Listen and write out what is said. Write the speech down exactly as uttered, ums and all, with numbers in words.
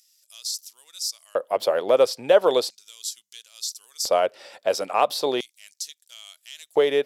us throw it aside. Or, I'm sorry, let us never listen to those who bid us throw it aside as an obsolete, antiqu- uh, antiquated,